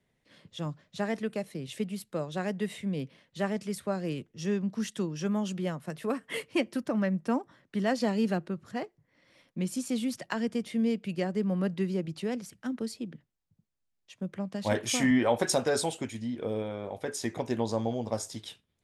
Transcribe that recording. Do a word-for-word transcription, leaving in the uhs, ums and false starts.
Genre, j'arrête le café, je fais du sport, j'arrête de fumer, j'arrête les soirées, je me couche tôt, je mange bien. Enfin, tu vois, il y a tout en même temps. Puis là, j'arrive à peu près. Mais si c'est juste arrêter de fumer et puis garder mon mode de vie habituel, c'est impossible. Je me plante à Ouais, chaque je fois. suis. En fait, c'est intéressant ce que tu dis. Euh, en fait, c'est quand tu es dans un moment drastique.